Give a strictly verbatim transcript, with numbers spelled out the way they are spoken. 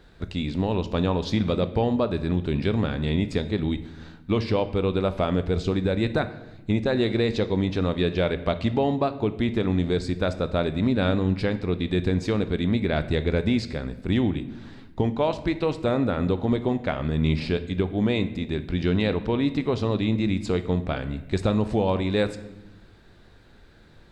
Lo spagnolo Silva da Pomba, detenuto in Germania, inizia anche lui lo sciopero della fame per solidarietà. In Italia e Grecia cominciano a viaggiare pacchi bomba, colpite all'Università Statale di Milano un centro di detenzione per immigrati a Gradisca, nel Friuli. Con Cospito sta andando come con Kamenisch. I documenti del prigioniero politico sono di indirizzo ai compagni, che stanno fuori. Le az-